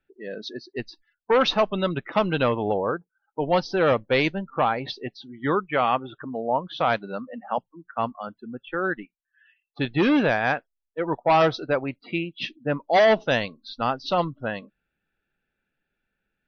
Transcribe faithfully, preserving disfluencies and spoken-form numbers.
is. It's, it's first helping them to come to know the Lord, but once they're a babe in Christ, it's your job is to come alongside of them and help them come unto maturity. To do that, it requires that we teach them all things, not some things.